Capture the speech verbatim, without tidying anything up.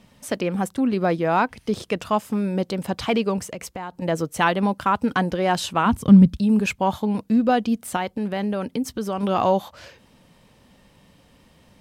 Außerdem hast du, lieber Jörg, dich getroffen mit dem Verteidigungsexperten der Sozialdemokraten, Andreas Schwarz, und mit ihm gesprochen über die Zeitenwende und insbesondere auch